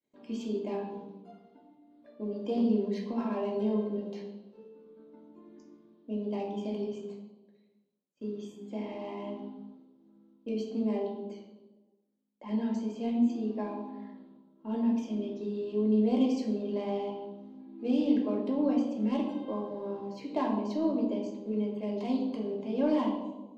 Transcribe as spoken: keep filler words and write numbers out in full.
küsida, kuni tellimus kohale on jõudnud või midagi sellist, siis just nimelt tänase seansiga annaksimegi universumile veel kord uuesti märku oma südamesoovidest, kui need veel täitunud ei ole.